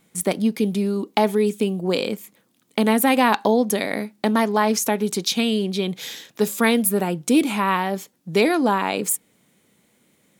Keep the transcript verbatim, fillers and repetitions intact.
that you can do everything with. And as I got older and my life started to change and the friends that I did have, their lives